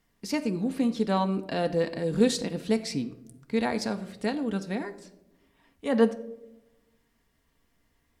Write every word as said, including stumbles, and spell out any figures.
Setting, hoe vind je dan uh, de uh, rust en reflectie? Kun je daar iets over vertellen, hoe dat werkt? Ja, dat...